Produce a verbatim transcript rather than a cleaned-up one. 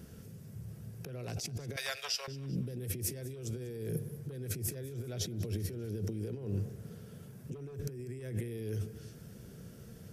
Pero a la chita callando son beneficiarios de, beneficiarios de las imposiciones de Puigdemont. Yo les pediría que